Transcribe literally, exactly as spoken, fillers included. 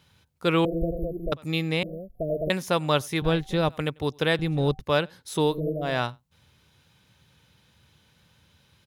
करोड़पति दी पत्नी ने टाइटन सबमर्सिबल च अपने पुत्तरै दी मौती पर सोग मनाया।